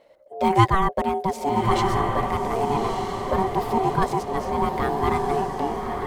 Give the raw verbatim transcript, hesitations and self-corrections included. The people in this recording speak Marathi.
ढगा काळापर्यंत सिलिकॉसिस संपर्कात राहिलेल्या परंतु सिलिकॉसिस नसलेल्या कामगारांनाही